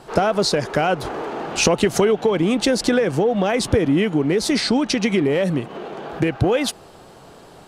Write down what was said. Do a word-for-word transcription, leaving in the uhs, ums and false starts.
Estava cercado, só que foi o Corinthians que levou mais perigo nesse chute de Guilherme. Depois...